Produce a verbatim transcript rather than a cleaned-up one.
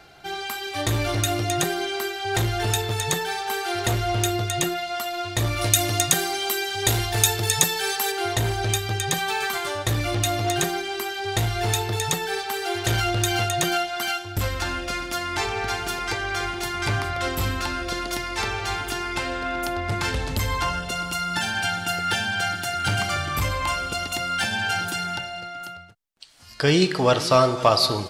कैक वर्षांपासून